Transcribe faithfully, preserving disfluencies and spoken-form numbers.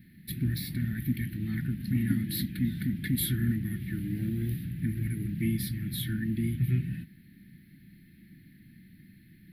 expressed, uh, I think, at the locker cleanout, some con con concern about your role and what it would be, some uncertainty. Mm-hmm.